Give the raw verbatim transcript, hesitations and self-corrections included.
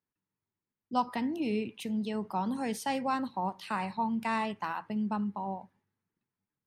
落緊雨仲要趕去西灣河泰康街打乒乓波